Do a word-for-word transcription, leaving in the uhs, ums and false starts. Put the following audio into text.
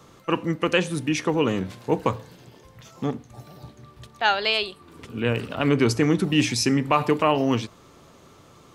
Me protege dos bichos que eu vou lendo. Opa. Não... Tá, leia aí. Leia aí. Ai, meu Deus, tem muito bicho. Você me bateu pra longe.